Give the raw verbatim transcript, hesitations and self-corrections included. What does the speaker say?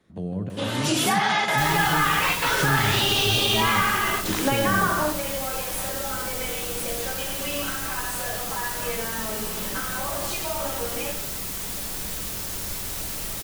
Board.